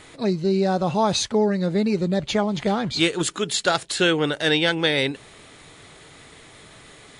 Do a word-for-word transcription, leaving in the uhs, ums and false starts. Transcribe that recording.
The uh, the highest scoring of any of the N A B Challenge games. Yeah, it was good stuff too, and, and a young man